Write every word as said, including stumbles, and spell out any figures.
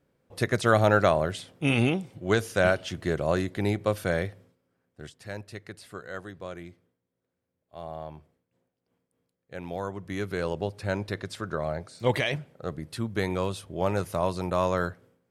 Tickets are one hundred dollars. Mm-hmm. With that, you get all-you-can-eat buffet. There's ten tickets for everybody, um, and more would be available. ten tickets for drawings. Okay. There'll be two bingos, one one thousand dollars